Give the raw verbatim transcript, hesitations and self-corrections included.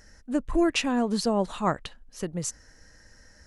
"The poor child is all heart," said Miss